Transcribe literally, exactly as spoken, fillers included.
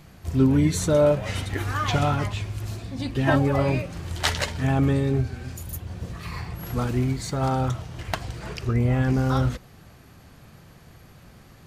Louisa, Chach, Daniel, Amin, Larissa, Brianna.